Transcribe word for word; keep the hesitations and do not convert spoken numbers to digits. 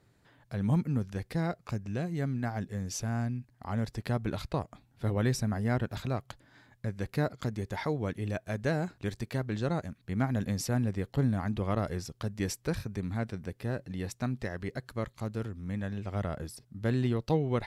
المهم أنه الذكاء قد لا يمنع الإنسان عن ارتكاب الأخطاء، فهو ليس معيار الأخلاق. الذكاء قد يتحول إلى أداة لارتكاب الجرائم، بمعنى الإنسان الذي قلنا عنده غرائز قد يستخدم هذا الذكاء ليستمتع بأكبر قدر من الغرائز، بل ليطور